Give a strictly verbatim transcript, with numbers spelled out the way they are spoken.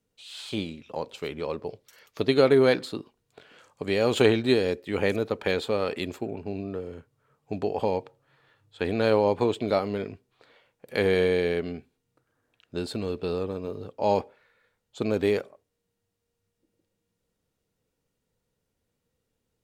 helt åndssvagt i Aalborg. For det gør det jo altid. Og vi er jo så heldige, at Johanne, der passer infoen, hun, øh, hun bor heroppe. Så hende er jeg jo oppe hos en gang imellem. Øh, ned til noget bedre dernede. Og sådan er det.